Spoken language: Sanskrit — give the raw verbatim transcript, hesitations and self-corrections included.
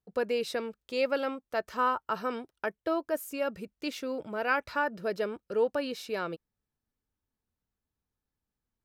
उपदेशं केवलं तथा अहम् अट्टोकस्य भित्तिषु मराठाध्वजं रोपयिष्यामि।